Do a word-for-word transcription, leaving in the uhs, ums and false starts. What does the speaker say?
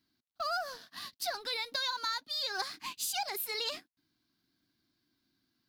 哦，整个人都要麻痹了，谢了司令。